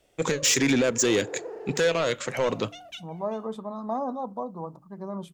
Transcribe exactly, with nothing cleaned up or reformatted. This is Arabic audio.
ممكن اشتري لي لاب زيك، انت ايه رايك في الحوار ده؟ والله يا باشا انا معايا لاب برضه، انت فاكر كده مش